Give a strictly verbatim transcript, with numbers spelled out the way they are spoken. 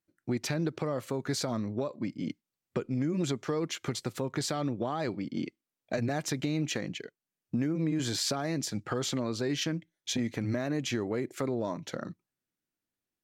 we tend to put our focus on what we eat, but Noom's approach puts the focus on why we eat. And that's a game changer. Noom uses science and personalization so you can manage your weight for the long term.